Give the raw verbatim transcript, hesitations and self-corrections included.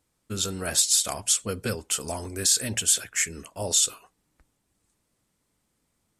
Buses and rest stops were built along this intersection also.